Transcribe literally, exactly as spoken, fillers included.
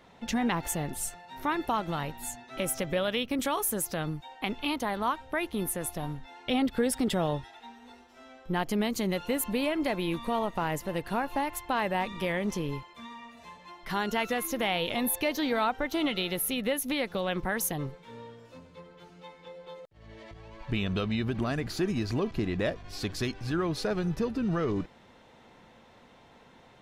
trim accents, front fog lights, a stability control system, an anti-lock braking system, and cruise control. Not to mention that this B M W qualifies for the Carfax buyback guarantee. Contact us today and schedule your opportunity to see this vehicle in person. B M W of Atlantic City is located at six eight zero seven Tilton Road